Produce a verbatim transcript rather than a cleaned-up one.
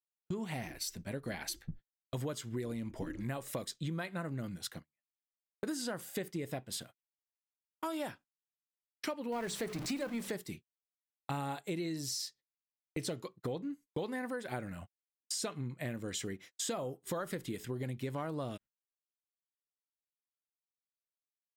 who has the better grasp of what's really important. Now, folks, you might not have known this coming in, but this is our fiftieth episode. Oh, yeah. Troubled Waters fifty, T W fifty. Uh, it is, it's our golden, golden anniversary? I don't know. Something anniversary. So for our fiftieth, we're going to give our love